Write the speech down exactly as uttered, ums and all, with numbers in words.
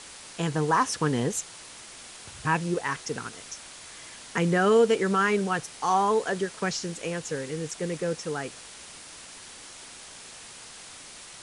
And the last one is, have you acted on it? I know that your mind wants all of your questions answered, and it's going to go to like